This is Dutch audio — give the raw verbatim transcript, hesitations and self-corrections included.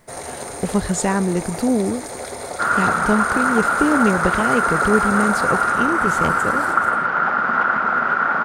of een gezamenlijk doel, ja, dan kun je veel meer bereiken door die mensen ook in te zetten